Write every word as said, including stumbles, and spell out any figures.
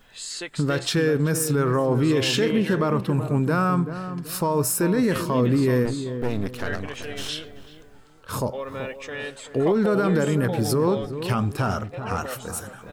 و چه مثل راوی شعری که براتون خوندم فاصله خالی بین کلماتش. خب قول دادم در این اپیزود کمتر حرف بزنم.